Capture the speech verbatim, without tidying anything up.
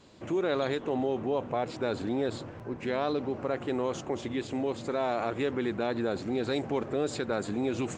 A leitura ela retomou boa parte das linhas, o diálogo para que nós conseguíssemos mostrar a viabilidade das linhas, a importância das linhas, o